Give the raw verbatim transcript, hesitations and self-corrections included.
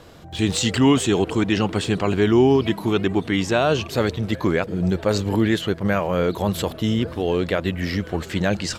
C'est une cyclo, c'est retrouver des gens passionnés par le vélo, découvrir des beaux paysages. Ça va être une découverte. Ne pas se brûler sur les premières euh, grandes sorties pour euh, garder du jus pour le final qui sera